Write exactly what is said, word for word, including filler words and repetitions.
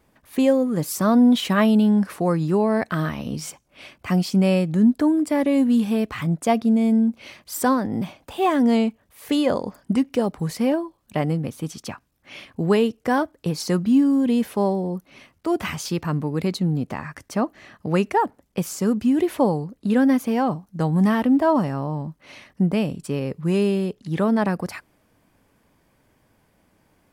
Feel the sun shining for your eyes. 당신의 눈동자를 위해 반짝이는 sun, 태양을 feel, 느껴보세요. 라는 메시지죠. Wake up, it's so beautiful. 또 다시 반복을 해줍니다. 그쵸? Wake up, it's so beautiful. 일어나세요. 너무나 아름다워요. 근데 이제 왜 일어나라고 자꾸